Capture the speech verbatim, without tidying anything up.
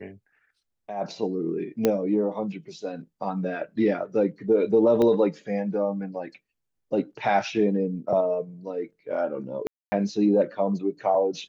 screen. Absolutely. No, you're one hundred percent on that. Yeah, like the the level of like fandom and like like passion and um like I don't know, intensity that comes with college